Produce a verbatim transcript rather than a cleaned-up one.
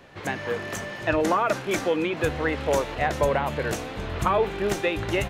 And a lot of people need this resource at Boat Outfitters. How do they get